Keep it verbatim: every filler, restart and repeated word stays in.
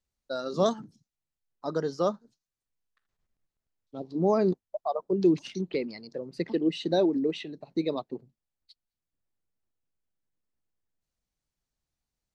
الظهر، حجر الظهر مجموع النقاط على كل وشين كام؟ يعني انت لو مسكت الوش ده والوش اللي تحتيه جمعتهم.